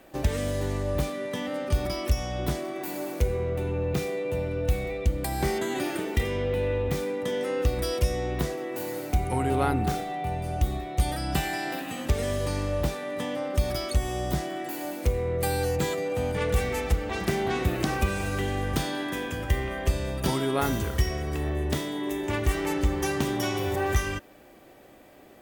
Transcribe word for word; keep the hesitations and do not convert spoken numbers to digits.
Oriolanda. Oriolanda.